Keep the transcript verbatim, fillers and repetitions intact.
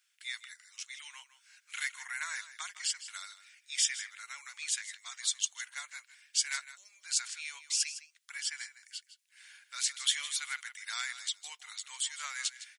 noviembre de dos mil uno, recorrerá el Parque Central y celebrará una misa en el Madison Square Garden. Será un desafío sin precedentes. La situación se repetirá en las otras dos ciudades